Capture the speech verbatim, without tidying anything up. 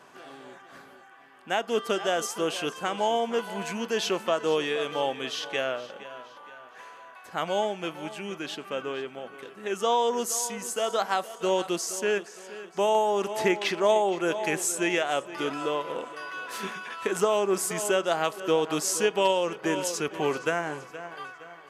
نه دوتا دستاشو، تمام وجودشو فدای امامش کرد. تمام وجودشو فدای امام کرد. هزار و سیصد و هفتاد و سه بار تکرار قصه عبدالله، هزار و سیصد و هفتاد و سه بار دل سپردن.